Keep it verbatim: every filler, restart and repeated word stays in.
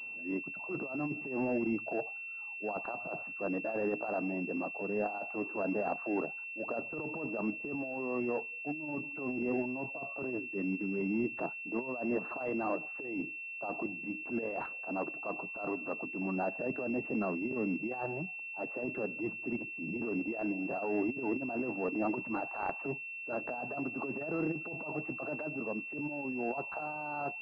Kutukutu anomtemo wiko wakapasiswa nedare reparamende makore atatu ande apfuura. Ukatsoropodza mutemo uyoyo unotonge unopa president wenyika ndo vane final say pakudeclare kana kuti pakusarudza kuti munhu achaitwa national hero ndiani, achaitwa district hero ndiani. Ndau hero une malevel yanguti matatu. Saka dambudziko charo riripo pakuti pakagadzirwa mutemo uyo waka